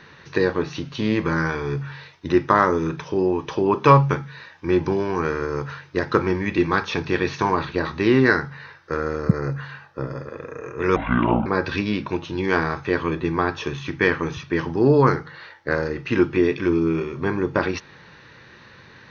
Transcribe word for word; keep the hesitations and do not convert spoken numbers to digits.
Leicester City, ben, euh, il n'est pas euh, trop, trop au top, mais bon, euh, il y a quand même eu des matchs intéressants à regarder. Euh, euh, le Madrid continue à faire des matchs super, super beaux, euh, et puis le, le même le Paris